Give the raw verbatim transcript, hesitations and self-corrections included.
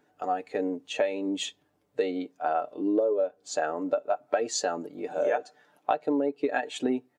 and I can change the uh, lower sound, that, that bass sound that you heard. Yeah. I can make it actually